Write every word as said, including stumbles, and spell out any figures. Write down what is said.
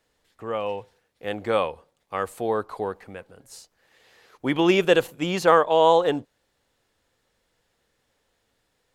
grow, and go, our four core commitments. We believe that if these are all in